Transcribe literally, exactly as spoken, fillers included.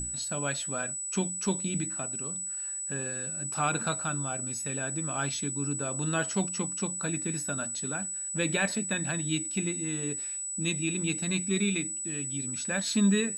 Savaş var. Çok çok iyi bir kadro. Ee, Tarık Akan var mesela, değil mi? Ayşe Guruda. Bunlar çok çok çok kaliteli sanatçılar ve gerçekten hani yetkili, e, ne diyelim, yetenekleriyle e, girmişler. Şimdi